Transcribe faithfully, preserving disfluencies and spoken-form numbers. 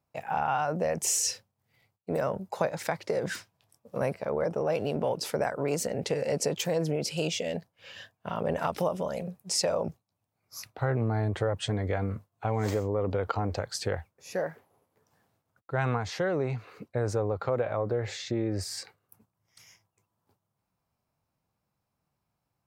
uh, that's, you know, quite effective. Like I wear the lightning bolts for that reason. To it's a transmutation um, and up-leveling. So, pardon my interruption again. I want to give a little bit of context here. Sure. Grandma Shirley is a Lakota elder. She's